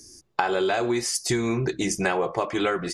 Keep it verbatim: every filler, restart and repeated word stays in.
Al-Alawi's tomb is now a popular